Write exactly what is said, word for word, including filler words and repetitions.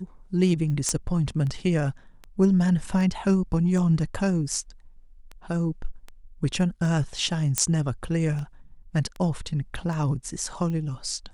leaving disappointment here, will man find hope on yonder coast? Hope, which on earth shines never clear, and oft in clouds is wholly lost.